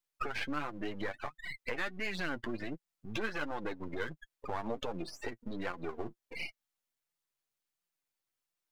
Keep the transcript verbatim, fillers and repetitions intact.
cauchemar des GAFA. Elle a déjà imposé deux amendes à Google pour un montant de sept milliards d'euros.